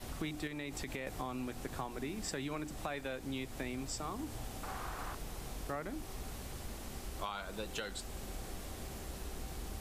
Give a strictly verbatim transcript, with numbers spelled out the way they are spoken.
We do need to get on with the comedy. So you wanted to play the new theme song, Broden? Oh, the jokes.